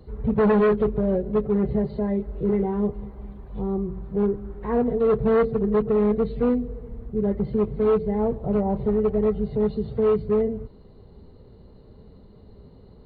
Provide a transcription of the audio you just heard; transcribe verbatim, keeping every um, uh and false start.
people who work at the nuclear test site in and out. Um, we're adamantly opposed to the nuclear industry. We'd like to see it phased out, other alternative energy sources phased in.